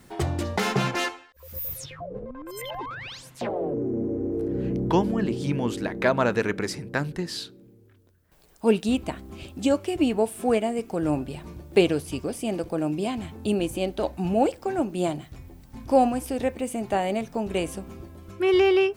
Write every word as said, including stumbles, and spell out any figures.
¿Cómo elegimos la Cámara de Representantes? Olguita, yo que vivo fuera de Colombia, pero sigo siendo colombiana y me siento muy colombiana. ¿Cómo estoy representada en el Congreso? Mi Lili,